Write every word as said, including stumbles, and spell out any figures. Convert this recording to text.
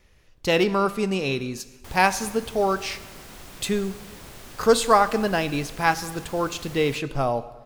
to Eddie Murphy in the eighties, passes the torch to Chris Rock in the nineties, passes the torch to Dave Chappelle,